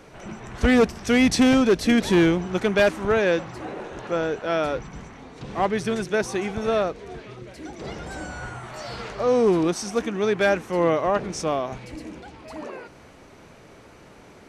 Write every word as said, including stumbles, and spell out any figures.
Three to three two to two two. Looking bad for red, but uh, Aubrey's doing his best to even it up. Oh, this is looking really bad for uh, Arkansas.